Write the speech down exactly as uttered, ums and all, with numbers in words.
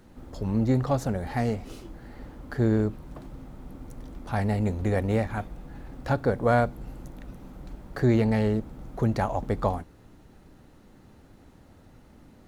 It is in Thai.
ผมยื่นข้อเสนอให้คือภายในหนึ่งเดือนนี้ครับถ้าเกิดว่าคือยังไงคุณจะออกไปก่อน